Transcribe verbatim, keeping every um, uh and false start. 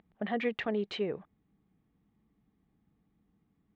one hundred twenty-two.